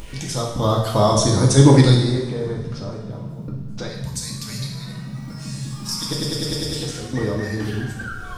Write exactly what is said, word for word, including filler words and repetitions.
Ich gesagt, quasi, da hat es immer wieder je gegeben, ich gesagt, ja, zehn Prozent weniger. Das geht mir ja nicht hin.